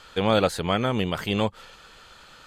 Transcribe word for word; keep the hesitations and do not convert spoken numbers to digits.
Tema de la semana, me imagino